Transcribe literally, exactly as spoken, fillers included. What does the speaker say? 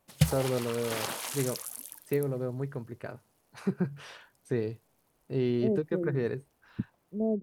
Sordo lo veo, digo, ciego lo veo muy complicado. Sí. ¿Y tú qué Ok. prefieres? No,